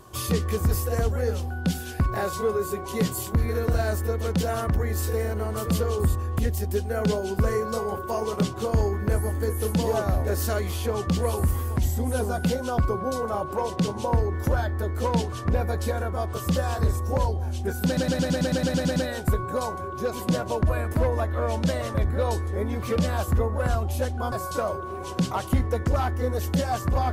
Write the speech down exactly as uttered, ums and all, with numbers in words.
Shit, cause it's that real, as real as it gets. We the last of a dime breed, stand on our toes. Get your dinero, lay low and follow the code. Never fit the mold, that's how you show growth. Soon as I came out the wound, I broke the mold, cracked the code. Never cared about the status quo. This man to go, just never went pro like Earl Man to go. And you can ask around, check my stuff. I keep the Glock in the stash box.